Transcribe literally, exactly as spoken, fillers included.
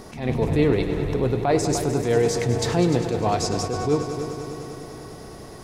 mechanical theory that were the basis for the various containment devices that will